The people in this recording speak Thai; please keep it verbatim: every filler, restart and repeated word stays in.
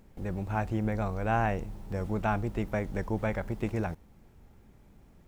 เดี๋ยวมึงพาทีมไปก่อนก็ได้เดี๋ยวกูตามพี่ติ๊กไปเดี๋ยวกูไปกับพี่ติ๊กทีหลัง